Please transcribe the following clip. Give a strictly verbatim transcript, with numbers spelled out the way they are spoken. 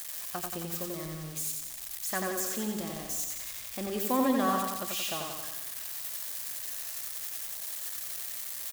of painful memories. Someone screamed at us, and we form a knot of shock.